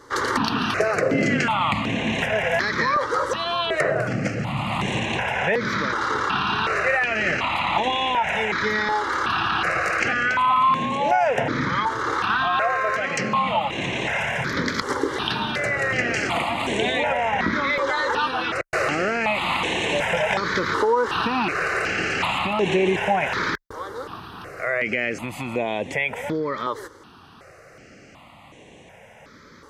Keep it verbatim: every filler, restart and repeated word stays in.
Big stuff. Get out of here. Come on, kitty cat. Alright. Up to fourth tank. Still a dirty point. Alright guys, this is uh, tank four of